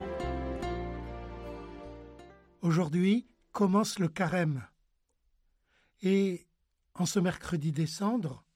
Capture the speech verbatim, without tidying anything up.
Aujourd'hui commence le carême. Et en ce mercredi des cendres,